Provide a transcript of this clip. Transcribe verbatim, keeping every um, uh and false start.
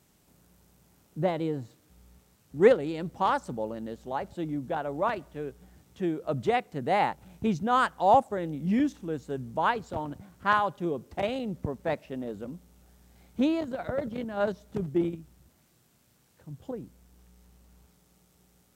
that is really impossible in this life, so you've got a right to, to object to that. He's not offering useless advice on how to obtain perfectionism. He is urging us to be complete.